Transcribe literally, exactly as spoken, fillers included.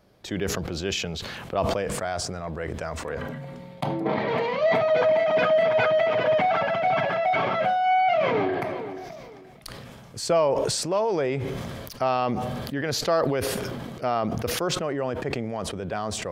two different positions, but I'll play it fast and then I'll break it down for you. So slowly, um, you're going to start with um, the first note you're only picking once with a downstroke.